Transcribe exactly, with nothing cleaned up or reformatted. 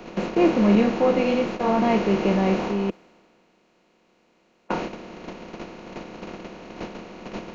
スペースも有効的に使わないといけないし、